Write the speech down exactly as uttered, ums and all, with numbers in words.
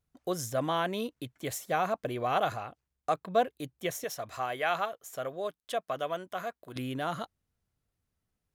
उज़् ज़मानी इत्यस्याः परिवारः अक्बर् इत्यस्य सभायाः सर्वोच्चपदवन्तः कुलीनाः।